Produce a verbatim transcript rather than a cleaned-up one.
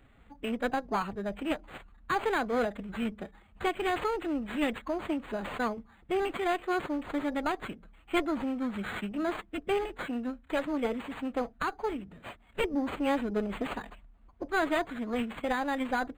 perda da guarda da criança. A senadora acredita que a criação de um dia de conscientização permitirá que o assunto seja debatido, reduzindo os estigmas e permitindo que as mulheres se sintam acolhidas e busquem a ajuda necessária. O projeto de lei será analisado